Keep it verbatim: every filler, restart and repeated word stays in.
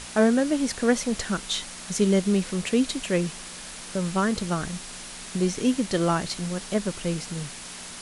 I remember his caressing touch as he led me from tree to tree, from vine to vine, and his eager delight in whatever pleased me.